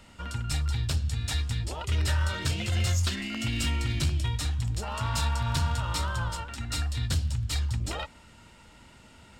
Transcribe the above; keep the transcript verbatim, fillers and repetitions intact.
Walking down easy street. Wow.